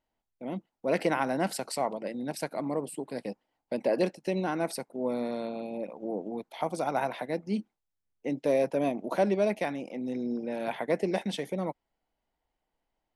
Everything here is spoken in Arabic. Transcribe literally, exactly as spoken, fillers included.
تمام، ولكن على نفسك صعبة، لأن نفسك أمارة بالسوء كده كده. فأنت قدرت تمنع نفسك و... و... وتحافظ على الحاجات دي، أنت تمام. وخلي بالك يعني إن الحاجات اللي إحنا شايفينها